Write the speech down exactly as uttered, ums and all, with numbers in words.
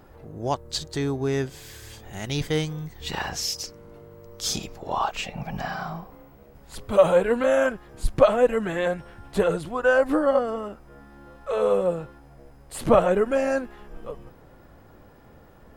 What to do with anything? Just keep watching for now. Spider-Man, Spider-Man does whatever, uh, uh, Spider-Man